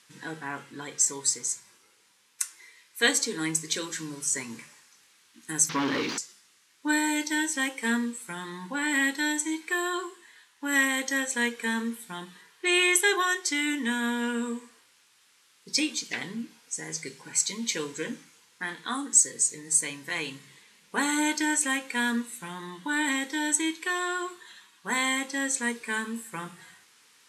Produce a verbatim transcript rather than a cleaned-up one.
about light sources. First two lines the children will sing as follows. Where does light come from? Where does it go? Where does light come from? Please, I want to know. The teacher then says, good question, children, and answers in the same vein. Where does light come from? Where does it go? Where does light come from?